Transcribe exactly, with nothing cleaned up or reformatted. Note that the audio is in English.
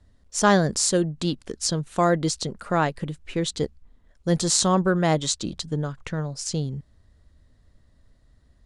Silence so deep that some far-distant cry could have pierced it lent a somber majesty to the nocturnal scene.